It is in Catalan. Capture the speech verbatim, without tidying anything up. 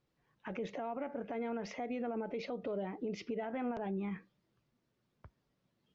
Aquesta obra pertany a una sèrie de la mateixa autora, inspirada en l'aranya.